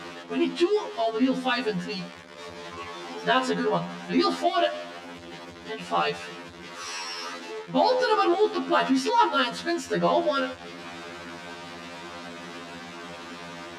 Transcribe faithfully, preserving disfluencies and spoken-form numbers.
Wheel two or wheel five and three? That's a good one. Wheel four and five. Both of them are multiplied. We still have nine spins to go, but